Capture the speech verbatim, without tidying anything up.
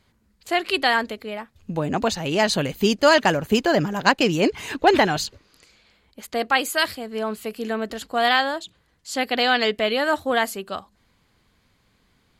Cerquita de Antequera. Bueno, pues ahí al solecito, al calorcito de Málaga, qué bien. Cuéntanos. Este paisaje de once kilómetros cuadrados se creó en el periodo Jurásico.